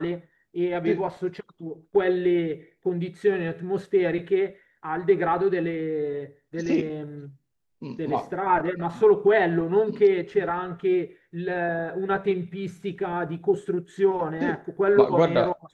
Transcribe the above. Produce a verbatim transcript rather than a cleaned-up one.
e avevo Sì. associato quelle condizioni atmosferiche al degrado delle, Sì, delle, mh, Mm, delle ma strade, ma solo quello, non che c'era anche il- una tempistica di costruzione, sì, ecco, ma quello ne ero guarda,